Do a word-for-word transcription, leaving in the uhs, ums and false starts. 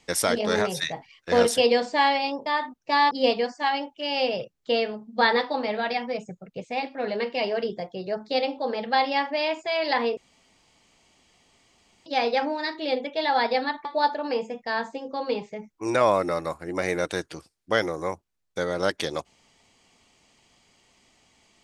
Y es Exacto, es así, honesta, es porque así. ellos saben ca- ca- y ellos saben que, que van a comer varias veces, porque ese es el problema que hay ahorita, que ellos quieren comer varias veces, la gente, y a ella es una cliente que la va a llamar cada cuatro meses, cada cinco meses. No, no, no, imagínate tú. Bueno, no, de verdad que no.